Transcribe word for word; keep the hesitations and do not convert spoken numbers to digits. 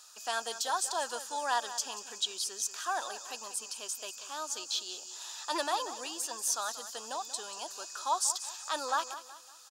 We found that just over four out of ten producers currently pregnancy test their cows each year, and the main reasons cited for not doing it were cost and lack